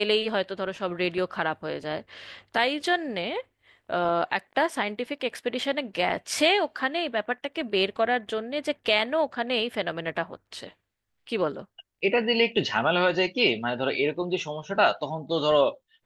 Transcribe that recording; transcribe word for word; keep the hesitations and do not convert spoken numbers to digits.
এলেই হয়তো ধরো সব রেডিও খারাপ হয়ে যায়। তাই জন্যে আহ, একটা সায়েন্টিফিক এক্সপেডিশনে গেছে ওখানে এই ব্যাপারটাকে বের করার জন্য যে কেন ওখানে এই ফেনোমেনাটা হচ্ছে। কি বলো? এটা দিলে একটু ঝামেলা হয়ে যায় কি, মানে ধরো এরকম যে সমস্যাটা, তখন তো ধরো